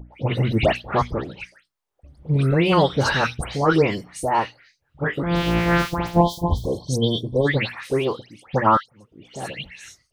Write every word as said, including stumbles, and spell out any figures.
we're going to do that properly. We may also have plugins that are need big and free if you turn on some of these settings.